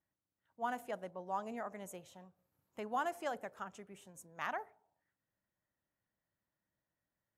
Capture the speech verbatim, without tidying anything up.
want to feel they belong in your organization. They want to feel like their contributions matter.